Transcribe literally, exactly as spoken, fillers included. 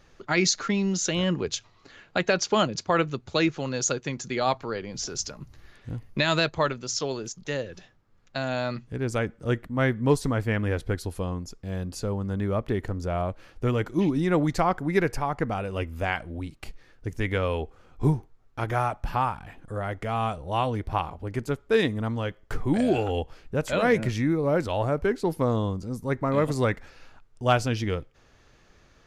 ice cream sandwich. Like, that's fun. It's part of the playfulness, I think, to the operating system. Yeah. Now that part of the soul is dead. Um, it is. I like my most of my family has Pixel phones, and so when the new update comes out, they're like, "Ooh, you know, we talk, we get to talk about it like that week." Like they go, "Ooh, I got pie," or "I got lollipop." Like it's a thing, and I'm like, "Cool, yeah. that's oh, right," because yeah. you guys all have Pixel phones. And it's like my yeah. wife was like, last night she goes,